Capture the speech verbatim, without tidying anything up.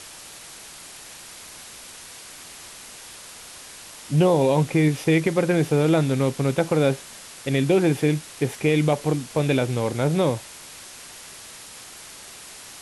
No, aunque sé de qué parte me estás hablando, no, pues no te acuerdas. En el dos es, el, es que él va por donde las nornas, ¿no?